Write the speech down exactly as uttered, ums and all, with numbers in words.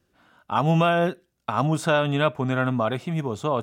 아무 말, 아무 사연이나 보내라는 말에 힘입어서